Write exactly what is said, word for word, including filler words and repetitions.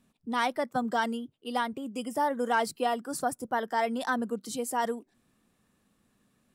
నాయకత్వం గాని ఇలాంటి దిగజారుడు రాజకీయాలకు స్వస్తి పలకాలని ఆమె గుర్తు చేశారు.